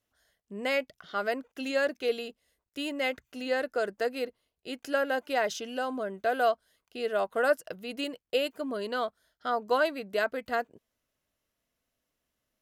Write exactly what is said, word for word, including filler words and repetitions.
net हांवेन clear केली ती नॅट क्लियर करतगीर इतलो लकी आशिल्लो म्हणटलो की रोखडोच विदीन एक म्हयनो हांव गोंय विद्यापिठांत